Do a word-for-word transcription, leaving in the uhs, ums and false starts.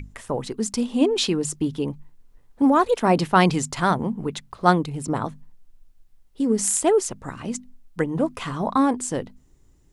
thought it was to him she was speaking, and while he tried to find his tongue, which clung to his mouth, he was so surprised Brindle Cow answered.